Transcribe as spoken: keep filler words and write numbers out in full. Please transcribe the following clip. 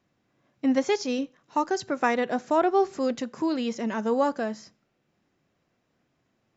In the city, hawkers provided affordable food to coolies and other workers.